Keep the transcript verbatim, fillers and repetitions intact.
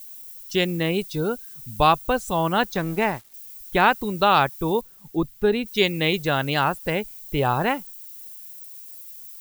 चेन्नई च बापस औना चंगा ऐ। क्या तुं'दा ऑटो उत्तरी चेन्नई जाने आस्तै त्यार ऐ?